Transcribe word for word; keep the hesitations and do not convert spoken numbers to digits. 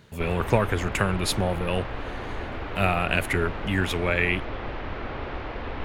Or Clark has returned to Smallville uh, after years away.